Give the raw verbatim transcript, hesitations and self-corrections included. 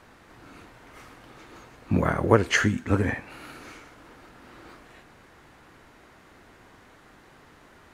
Wow, what a treat. Look at that.